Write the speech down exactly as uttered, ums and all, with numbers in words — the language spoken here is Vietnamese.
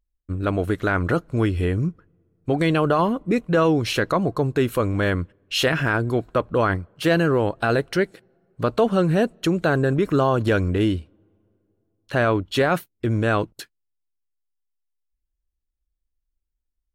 là một việc làm rất nguy hiểm. Một ngày nào đó, biết đâu sẽ có một công ty phần mềm sẽ hạ gục tập đoàn General Electric, và tốt hơn hết chúng ta nên biết lo dần đi. Theo Jeff Immelt.